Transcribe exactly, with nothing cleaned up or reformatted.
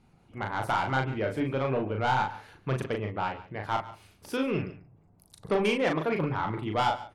มหาศาลมากทีเดียวซึ่งก็ต้องดูกันว่ามันจะเป็นอย่างไรนะครับซึ่งตรงนี้เนี่ยมันก็มีคำถามบางทีว่า